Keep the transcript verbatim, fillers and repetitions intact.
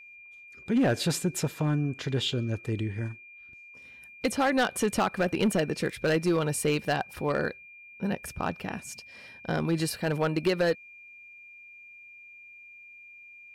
but yeah, it's just, it's a fun tradition that they do here. It's hard not to talk about the inside of the church, but I do want to save that for the next podcast. Um, we just kind of wanted to give a